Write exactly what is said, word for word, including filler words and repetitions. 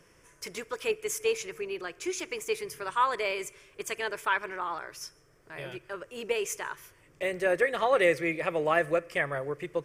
To duplicate this station, if we need like two shipping stations for the holidays, it's like another five hundred dollars right, yeah. of eBay stuff. And uh, during the holidays, we have a live web camera where people